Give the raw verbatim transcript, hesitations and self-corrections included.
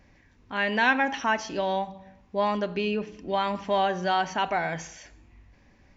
I never touch you. Won't be one for the suburbs.